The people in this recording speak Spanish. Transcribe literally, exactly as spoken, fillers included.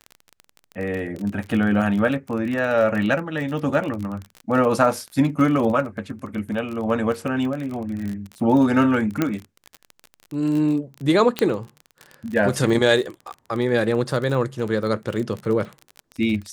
Eh, mientras que lo de los animales podría arreglármela y no tocarlos nomás. Bueno, o sea, sin incluir los humanos, ¿cachai? Porque al final los humanos igual son animales y como que supongo que no los incluye. Mm, digamos que no. Ya, Pucha, a sí, mí me daría, a mí me daría mucha pena porque no podría tocar perritos, pero bueno. sí,